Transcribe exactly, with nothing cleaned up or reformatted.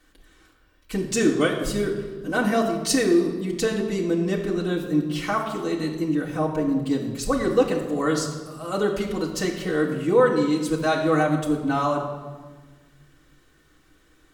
can do, right? If you're an unhealthy two, you tend to be manipulative and calculated in your helping and giving. Because what you're looking for is other people to take care of your needs without your having to acknowledge